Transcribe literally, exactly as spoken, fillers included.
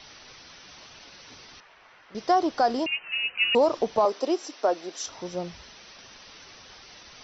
Виталий Калин. Упал, тридцать погибших уже.